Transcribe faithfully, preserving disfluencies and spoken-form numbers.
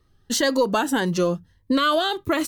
Olusegun Obasanjo na one president